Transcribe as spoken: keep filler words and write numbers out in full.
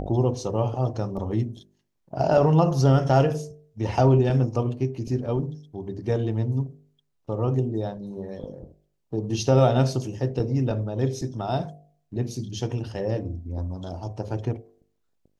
كورة بصراحة كان رهيب. آه، رونالدو زي ما انت عارف بيحاول يعمل دبل كيك كتير قوي وبتجلي منه. فالراجل يعني آه، بيشتغل على نفسه في الحتة دي. لما لبست معاه لبست بشكل خيالي. يعني انا حتى فاكر